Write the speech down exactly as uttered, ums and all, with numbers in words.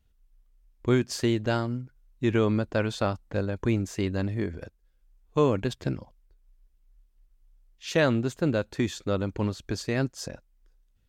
På utsidan, i rummet där du satt eller på insidan i huvudet, hördes det något? Kändes den där tystnaden på något speciellt sätt?